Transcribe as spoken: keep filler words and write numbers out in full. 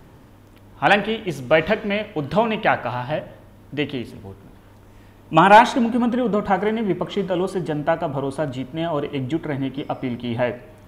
हालांकि इस बैठक में उद्धव ने क्या कहा है, देखिए इस रिपोर्ट में। महाराष्ट्र के मुख्यमंत्री उद्धव ठाकरे ने विपक्षी दलों से जनता का भरोसा जीतने और एकजुट रहने की अपील की है।